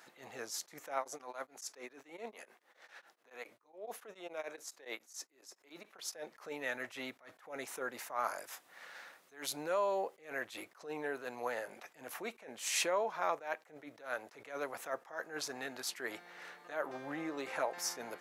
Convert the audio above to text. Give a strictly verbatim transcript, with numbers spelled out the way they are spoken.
in his two thousand eleven State of the Union that a goal for the United States is eighty percent clean energy by twenty thirty-five. There's no energy cleaner than wind, and if we can show how that can be done together with our partners in industry, that really helps in the